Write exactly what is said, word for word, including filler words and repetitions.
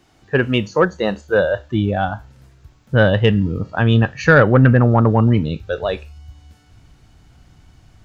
could have made Swords Dance the the uh, the hidden move. I mean, sure, it wouldn't have been a one to one remake, but like,